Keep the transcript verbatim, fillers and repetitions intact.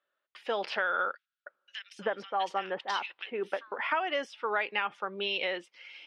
filter themselves on this app too. But how it is for right now for me is